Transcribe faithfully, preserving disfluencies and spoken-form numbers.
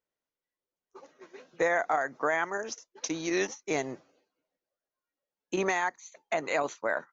There are grammars to use in Emacs and elsewhere.